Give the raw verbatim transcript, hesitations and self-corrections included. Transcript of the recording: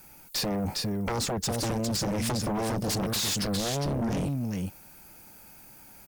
to, to all sorts of all things, and I think the world is an extremely